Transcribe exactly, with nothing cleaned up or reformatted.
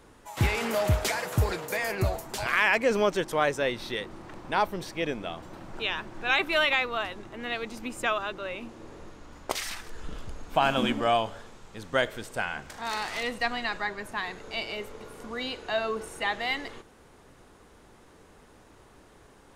Yeah, you know, got it for the bad low. I, I guess once or twice I ate shit. Not from skidding though. Yeah, but I feel like I would, and then it would just be so ugly. Finally, bro, it's breakfast time. Uh, it is definitely not breakfast time. It is three oh seven.